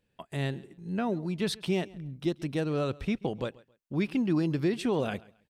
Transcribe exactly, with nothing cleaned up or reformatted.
And no, we just can't get together with other people, but we can do individual act